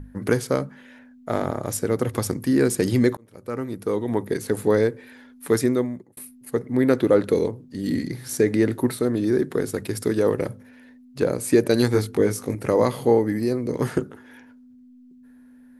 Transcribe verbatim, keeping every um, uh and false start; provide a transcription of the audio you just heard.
empresa a hacer otras pasantías y allí me contrataron y todo como que se fue, fue siendo, mu- fue muy natural todo y seguí el curso de mi vida y pues aquí estoy ahora, ya siete años después con trabajo, viviendo.